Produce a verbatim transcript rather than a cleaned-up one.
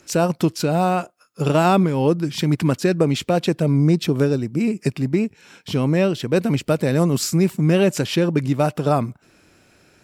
יצר תוצאה רעה מאוד, שמתמצאת במשפט שתמיד שובר ליבי, את ליבי, שאומר שבית המשפט העליון הוא סניף מרץ אשר בגבעת רם.